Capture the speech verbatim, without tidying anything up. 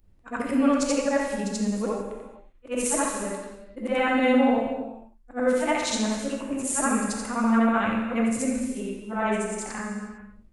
I could not take refuge in the wood. It suffered, the day I no more. A reflection of frequent summons to calm my mind when sympathy rises to anger.